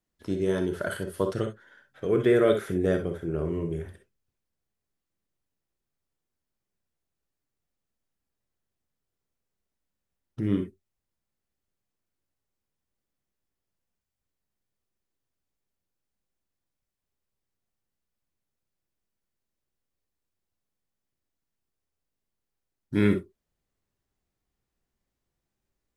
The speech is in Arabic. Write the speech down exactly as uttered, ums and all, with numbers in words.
جديد يعني في آخر فترة. فقول لي إيه رأيك في اللعبة في العموم يعني. مم. مم.